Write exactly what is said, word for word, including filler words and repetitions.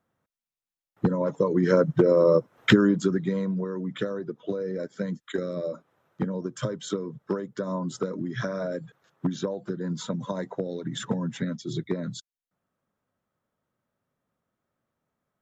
You know, I thought we had uh, periods of the game where we carried the play. I think, uh, you know, the types of breakdowns that we had resulted in some high-quality scoring chances against.